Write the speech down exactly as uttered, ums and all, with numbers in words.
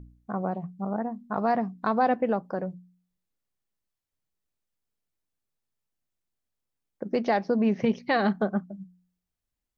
आवारा आवारा आवारा आवारा पे लॉक करो। तो फिर चार सौ बीस है क्या?